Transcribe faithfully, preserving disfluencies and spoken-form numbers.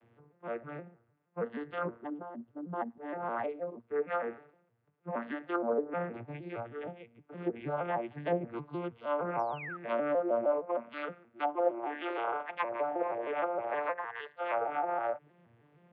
What you do for months and months and I don't know. What you do with me, your life ain't so good or wrong.